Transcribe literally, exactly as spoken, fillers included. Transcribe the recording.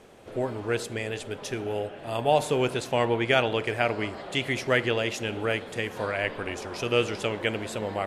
Important risk management tool. Um, also with this farm, but we got to look at how do we decrease regulation and red tape for our ag producers. So those are some going to be some of my